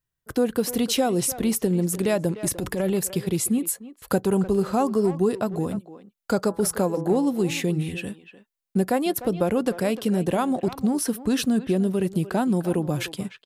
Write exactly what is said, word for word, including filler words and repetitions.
Как только встречалась с пристальным взглядом из-под королевских ресниц, в котором полыхал голубой огонь, как опускала голову еще ниже. Наконец, подбородок Айки Надрама уткнулся в пышную пену воротника новой рубашки.